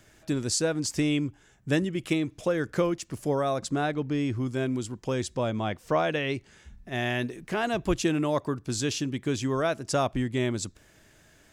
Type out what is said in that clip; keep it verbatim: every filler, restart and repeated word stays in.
into the sevens team. Then you became player coach before Alex Magleby, who then was replaced by Mike Friday, and it kind of put you in an awkward position because you were at the top of your game as a